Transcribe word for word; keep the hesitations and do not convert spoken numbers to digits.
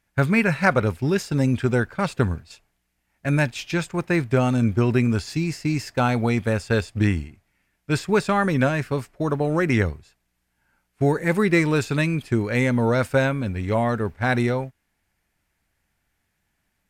have made a habit of listening to their customers. And that's just what they've done in building the C C Skywave S S B, the Swiss Army knife of portable radios. For everyday listening to A M or F M in the yard or patio,